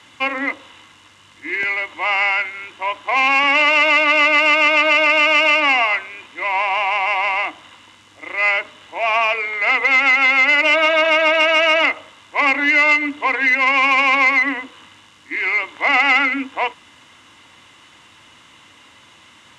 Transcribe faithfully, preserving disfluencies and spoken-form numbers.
Il vento cangia presso alle vele, corian, corian, il vento